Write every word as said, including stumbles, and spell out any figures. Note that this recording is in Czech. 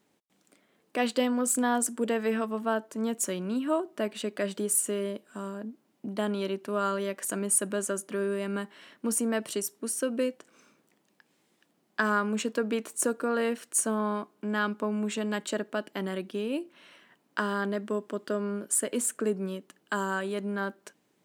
Každému z nás bude vyhovovat něco jiného, takže každý si uh, daný rituál, jak sami sebe zazdrojujeme, musíme přizpůsobit. A může to být cokoliv, co nám pomůže načerpat energii a nebo potom se i sklidnit a jednat